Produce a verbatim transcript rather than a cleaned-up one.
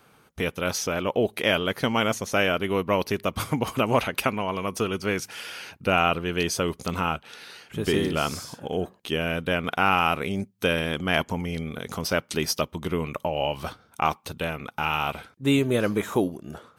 Peter Esse eller, och eller kan man nästan säga. Det går ju bra att titta på båda våra kanaler naturligtvis. Där vi visar upp den här Precis. bilen. Och eh, den är inte med på min konceptlista på grund av att den är... Det är ju mer en vision.